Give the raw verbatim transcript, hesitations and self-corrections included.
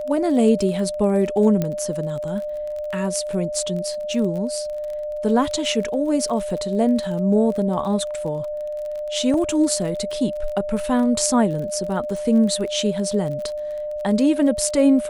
When a lady has borrowed ornaments of another, as for instance jewels, the latter should always offer to lend her more than are asked for. She ought also to keep a profound silence about the things which she has lent, and even abstain from